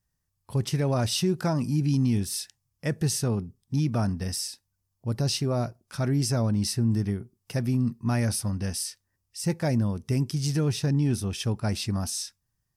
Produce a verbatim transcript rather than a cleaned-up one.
こちらは週刊 イービー ニュースエピソードにばんです。私は軽井沢に住んでいるケビン・マヤソンです。世界の電気自動車ニュースを紹介します。